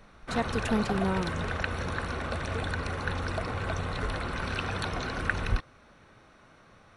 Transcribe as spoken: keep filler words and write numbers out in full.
Chapter twenty-nine.